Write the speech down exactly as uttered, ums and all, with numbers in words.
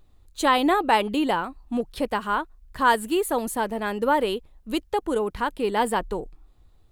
China बँडीला मुख्यतहा खाजगी संसाधनांद्वारे वित्तपुरवठा केला जातो.